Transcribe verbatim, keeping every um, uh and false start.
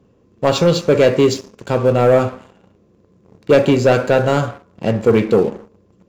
mushroom spaghetti carbonara, yakizakana, and burrito.